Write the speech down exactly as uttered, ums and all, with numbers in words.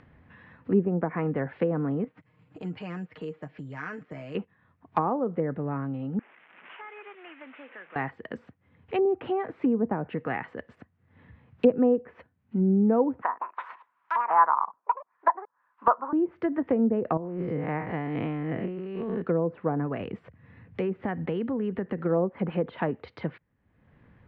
leaving behind their families, in Pan's case, a fiancé, all of their belongings. Patty didn't even take her glasses. And you can't see without your glasses. It makes no sense at all. But police did the thing they always did, girls' runaways. They said they believed that the girls had hitchhiked to